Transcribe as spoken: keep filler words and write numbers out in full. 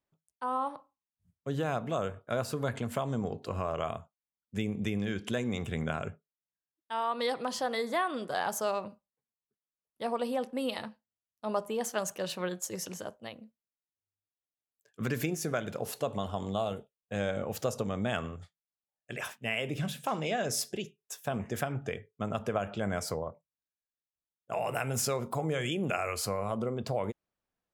Ja. Och jävlar, jag såg verkligen fram emot att höra din, din utläggning kring det här. Ja, men jag, man känner igen det. Alltså, jag håller helt med om att det är svenskars favoritsysselsättning. För det finns ju väldigt ofta att man hamnar, eh, oftast de är män. Eller nej, det kanske fan är spritt femtio femtio. Men att det verkligen är så. Ja, nej, men så kom jag ju in där och så hade de ju tagit